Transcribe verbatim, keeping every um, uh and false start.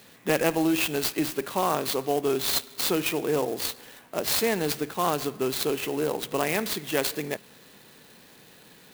that evolution is, is the cause of all those social ills. Uh, sin is the cause of those social ills. But I am suggesting that